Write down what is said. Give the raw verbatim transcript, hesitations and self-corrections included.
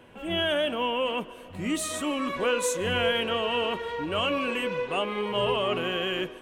Pieno, chi sul quel sieno non libba amore,